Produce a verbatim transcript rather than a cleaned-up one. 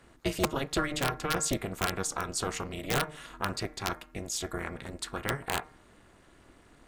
If you'd like to reach out to us, you can find us on social media, on TikTok, Instagram, and Twitter at